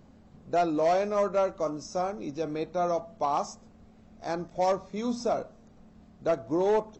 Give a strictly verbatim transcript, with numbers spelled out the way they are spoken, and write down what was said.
The law and order concern is a matter of past, and for future, the growth